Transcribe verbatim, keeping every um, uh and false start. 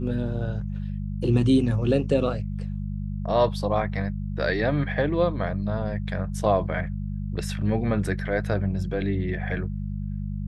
آه، المدينة، ولا انت إيه رأيك؟ اه بصراحة كانت أيام حلوة مع إنها كانت صعبة يعني، بس في المجمل ذكرياتها بالنسبة لي حلوة.